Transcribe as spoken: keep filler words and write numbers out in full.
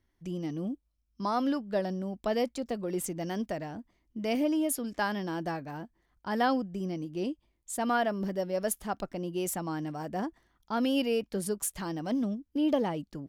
ದೀನನು ಮಾಮ್ಲುಕ್‌ಗಳನ್ನು ಪದಚ್ಯುತಗೊಳಿಸಿದ ನಂತರ ದೆಹಲಿಯ ಸುಲ್ತಾನನಾದಾಗ, ಅಲಾವುದ್ದೀನನಿಗೆ, ಸಮಾರಂಭದ ವ್ಯವಸ್ಥಾಪಕನಿಗೆ ಸಮಾನವಾದ ಅಮೀರ್-ಇ-ತುಜುಕ್ ಸ್ಥಾನವನ್ನು ನೀಡಲಾಯಿತು.